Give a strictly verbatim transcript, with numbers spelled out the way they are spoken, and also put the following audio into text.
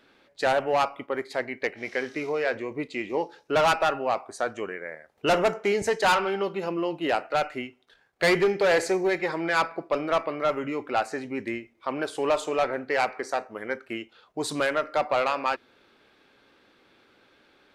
चाहे वो आपकी परीक्षा की टेक्निकलिटी हो या जो भी चीज हो, लगातार वो आपके साथ जुड़े रहे हैं। लगभग तीन से चार महीनों की हम लोगों की यात्रा थी। कई दिन तो ऐसे हुए कि हमने आपको पंद्रह पंद्रह वीडियो क्लासेज भी दी, हमने सोलह सोलह घंटे आपके साथ मेहनत की। उस मेहनत का परिणाम आज